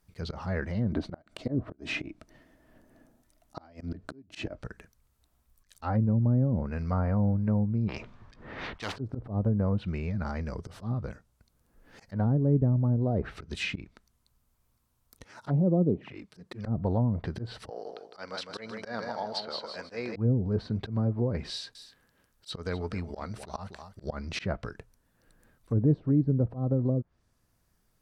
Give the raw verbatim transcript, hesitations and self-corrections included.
because a hired hand does not care for the sheep. I am the good shepherd. I know my own, and my own know me, just as the Father knows me, and I know the Father. And I lay down my life for the sheep. I have other sheep that do not belong to this fold. I must bring them also, and they will listen to my voice. So there will be one flock, one shepherd. For this reason the Father loves